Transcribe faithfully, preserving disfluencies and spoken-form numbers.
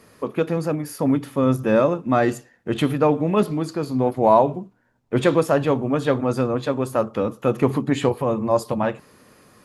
Porque eu tenho uns amigos que são muito fãs dela, mas eu tinha ouvido algumas músicas do novo álbum. Eu tinha gostado de algumas, de algumas eu não tinha gostado tanto. Tanto que eu fui pro show falando, nossa, tomara que